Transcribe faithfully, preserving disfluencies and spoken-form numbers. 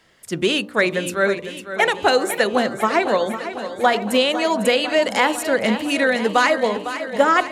to be Ravensbrück in a post that went viral. Like Daniel, David, Esther, and Peter in the Bible, God